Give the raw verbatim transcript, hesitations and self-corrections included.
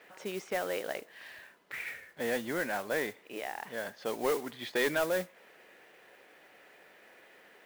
to U C L A, like. Hey, yeah, you were in L A. Yeah. Yeah. So, where did you stay in L A?